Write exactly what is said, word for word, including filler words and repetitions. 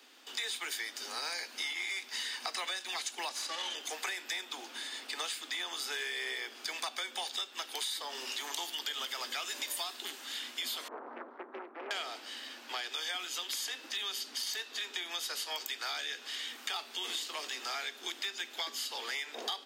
ex-prefeitos, né? E através de uma articulação, compreendendo que nós podíamos é, ter um papel importante na construção de um novo modelo naquela casa, e de fato isso aconteceu. Mas nós realizamos cento e trinta e uma sessões ordinárias, quatorze extraordinárias, oitenta e quatro solenes.